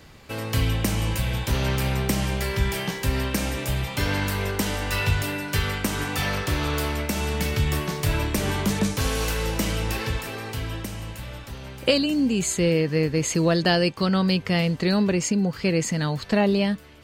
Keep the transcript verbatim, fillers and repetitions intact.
El índice de desigualdad económica entre hombres y mujeres en Australia